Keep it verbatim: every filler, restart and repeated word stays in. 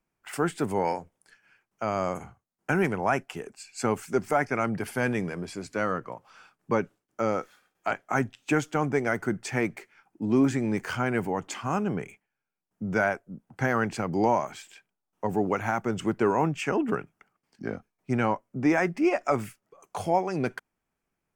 first of all, uh, I don't even like kids. So the fact that I'm defending them is hysterical. But uh, I, I just don't think I could take losing the kind of autonomy that parents have lost over what happens with their own children. Yeah. You know, the idea of calling the